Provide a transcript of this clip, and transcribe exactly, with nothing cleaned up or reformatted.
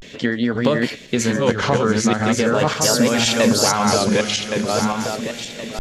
Your your book isn't the cover is not going to get like smushed and wound up.